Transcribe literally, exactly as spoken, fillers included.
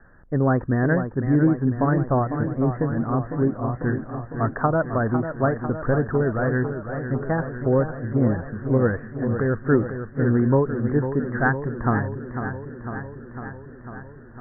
In like manner, like the beauties and fine thoughts of ancient and obsolete authors are caught up by these flights of predatory writers and cast forth again to flourish and bear fruit in remote and distant tract of time.